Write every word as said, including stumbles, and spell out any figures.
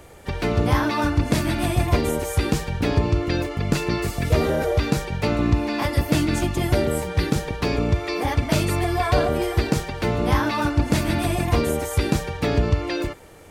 Now I'm living in ecstasy. You and the things you do to me, that makes me love you. Now I'm living in ecstasy.